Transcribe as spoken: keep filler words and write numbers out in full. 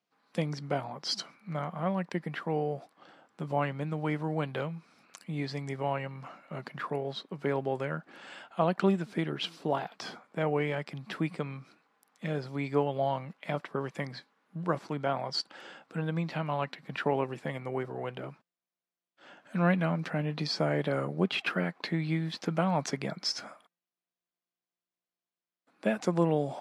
things balanced. Now I like to control the volume in the waiver window using the volume uh, controls available there. I like to leave the faders flat. That way I can tweak them as we go along after everything's roughly balanced. But in the meantime, I like to control everything in the waiver window. And right now I'm trying to decide uh, which track to use to balance against. That's a little